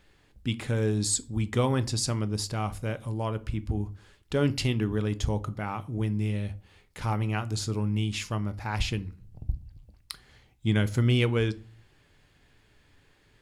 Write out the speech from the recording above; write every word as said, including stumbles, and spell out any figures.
because we go into some of the stuff that a lot of people don't tend to really talk about when they're carving out this little niche from a passion. You know, for me, it was